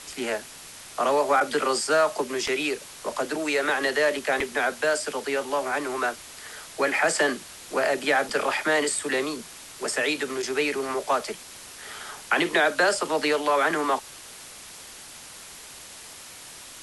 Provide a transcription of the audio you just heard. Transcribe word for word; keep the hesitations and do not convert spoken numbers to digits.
بها. رواه عبد الرزاق بن جرير، وقد روي معنى ذلك عن ابن عباس رضي الله عنهما والحسن وأبي عبد الرحمن السلمي وسعيد بن جبير المقاتل. عن ابن عباس رضي الله عنهما